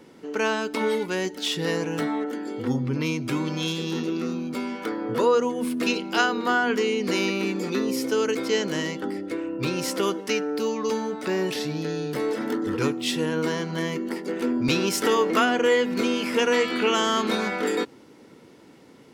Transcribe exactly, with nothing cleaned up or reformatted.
V Prahu večer bubny duní, borůvky a maliny místo rtěnek, místo titulů peří do čelenek, místo barevných reklam